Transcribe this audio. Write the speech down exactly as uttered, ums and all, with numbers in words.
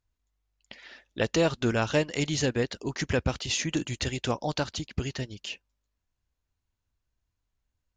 La terre de la reine Élisabeth occupe la partie sud du territoire antarctique britannique.